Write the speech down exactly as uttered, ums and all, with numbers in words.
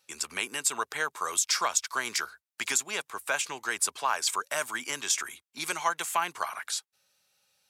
Millions of maintenance and repair pros trust Grainger because we have professional-grade supplies for every industry, even hard-to-find products.